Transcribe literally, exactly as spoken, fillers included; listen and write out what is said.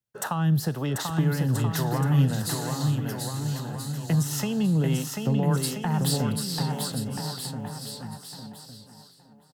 times that we experience dryness and seemingly the Lord's absence.